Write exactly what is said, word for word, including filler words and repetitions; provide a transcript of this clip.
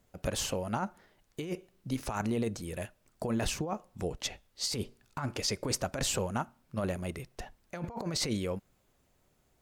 persona e di fargliele dire con la sua voce, sì, anche se questa persona non le ha mai dette. È un po' come se io